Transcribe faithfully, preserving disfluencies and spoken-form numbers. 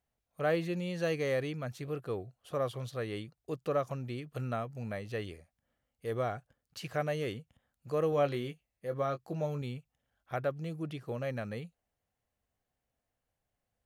रायजोनि जायगायारि मानसिफोरखौ सरासनस्रायै उत्तराखंडी होनना बुंनाय जायो एबा थिखानायै गढ़वाली एबा कुमाऊनी, हादाबनि गुदिखौ नायनानै।